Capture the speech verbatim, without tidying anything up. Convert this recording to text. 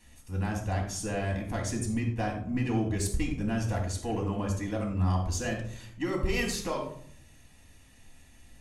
The Nasdaq's, uh, in fact, since mid that mid-August peak, the Nasdaq has fallen almost eleven point five percent. European stock